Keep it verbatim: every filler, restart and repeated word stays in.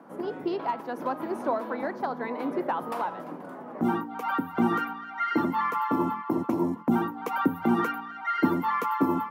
Sneak peek at just what's in store for your children in two thousand eleven.